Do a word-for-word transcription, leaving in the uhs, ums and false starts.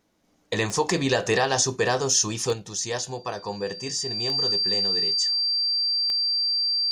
El enfoque bilateral ha superado suizo entusiasmo para convertirse en miembro de pleno derecho.